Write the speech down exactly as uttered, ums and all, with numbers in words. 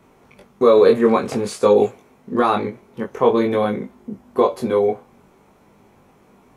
well, if you're wanting to install RAM, you're probably knowing, got to know